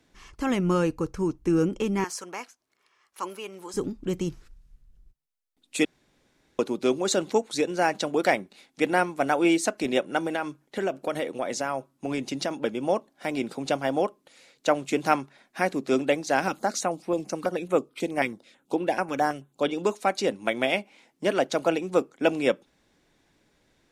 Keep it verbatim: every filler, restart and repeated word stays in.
theo lời mời của Thủ tướng Erna Solberg. Phóng viên Vũ Dũng đưa tin. Chuyến của Thủ tướng Nguyễn Xuân Phúc diễn ra trong bối cảnh Việt Nam và Na Uy sắp kỷ niệm năm mươi năm thiết lập quan hệ ngoại giao một nghìn chín trăm bảy mươi mốt đến hai nghìn không trăm hai mươi mốt. Trong chuyến thăm, hai thủ tướng đánh giá hợp tác song phương trong các lĩnh vực chuyên ngành cũng đã và đang có những bước phát triển mạnh mẽ, nhất là trong các lĩnh vực lâm nghiệp.